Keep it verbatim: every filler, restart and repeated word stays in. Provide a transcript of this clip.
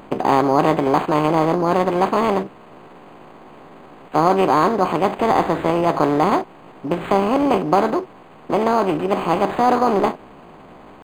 يبقى مورد اللحمة هنا غير مورد اللحمة هنا. فهو بيبقى عنده حاجات كده اساسية كلها بتسهلك برضو لان هو بيجيب الحاجة بسعر جملة.